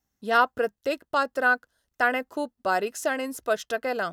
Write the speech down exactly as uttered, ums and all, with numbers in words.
ह्या प्रत्येक पात्रांक ताणें खूब बारीकसाणेन स्पश्ट केलां.